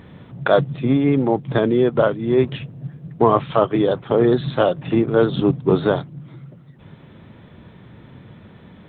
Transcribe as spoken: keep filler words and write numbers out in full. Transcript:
قطعی مبتنی بر یک موفقیت‌های سطحی و زودگذر.